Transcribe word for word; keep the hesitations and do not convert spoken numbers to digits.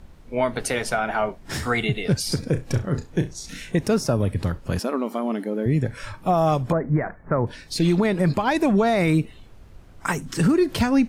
warm potato salad and how great it is. It does sound like a dark place. I don't know if I want to go there either. Uh, but yeah, so so you win. And by the way, I who did Kelly